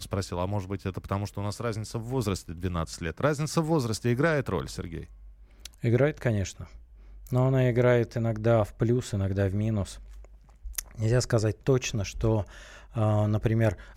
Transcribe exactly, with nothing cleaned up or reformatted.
спросил, а может быть это потому, что у нас разница в возрасте двенадцать лет. Разница в возрасте играет роль, Сергей? Играет, конечно. Но она играет иногда в плюс, иногда в минус. Нельзя сказать точно, что, например,